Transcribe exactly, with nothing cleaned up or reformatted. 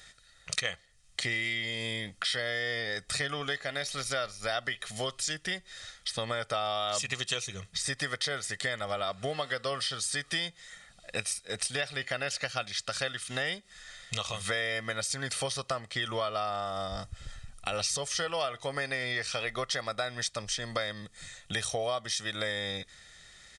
כן. כי כשהתחילו להיכנס לזה, אז זה היה בעקבות סיטי, זאת אומרת... סיטי וצ'לסי גם. סיטי וצ'לסי, כן, אבל הבום הגדול של סיטי הצליח להיכנס ככה, להשתחל לפני, נכון. ומנסים לתפוס אותם כאילו על ה... על הסוף שלו, על כל מיני חריגות שהם עדיין משתמשים בהם לכאורה בשביל